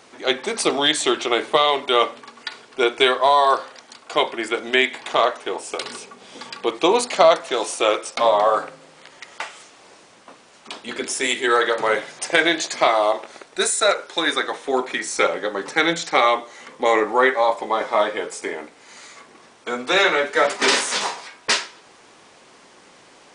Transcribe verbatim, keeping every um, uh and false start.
I did some research and I found uh, that there are companies that make cocktail sets. But those cocktail sets are, you can see here I got my ten inch tom. This set plays like a four piece set. I got my ten inch tom mounted right off of my hi-hat stand. And then I've got this